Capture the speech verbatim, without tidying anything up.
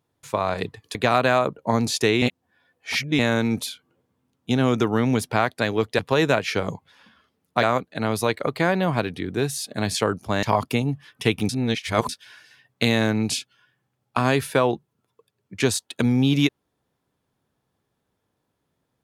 to got out on stage, and you know the room was packed. And I looked at play that show. I got out and I was like, okay, I know how to do this. And I started playing, talking, taking some of the shows, and I felt just immediate